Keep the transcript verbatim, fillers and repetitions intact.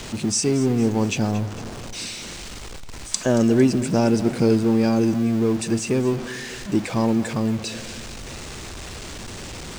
you can see we only have one channel. And the reason for that is because when we added a new row to the table, the column count